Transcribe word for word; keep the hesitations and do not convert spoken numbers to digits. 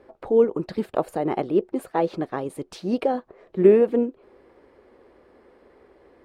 Nordpol und trifft auf seiner erlebnisreichen Reise Tiger, Löwen,